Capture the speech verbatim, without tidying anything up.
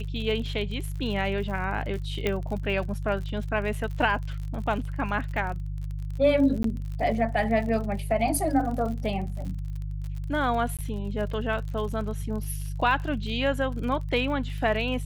que ia encher de espinha. Aí eu já eu, eu comprei alguns produtinhos pra ver se eu trato, pra não ficar marcado. E já, tá, já viu alguma diferença ou ainda não deu tempo? Não, assim, já tô, já tô usando assim uns quatro dias, eu notei uma diferença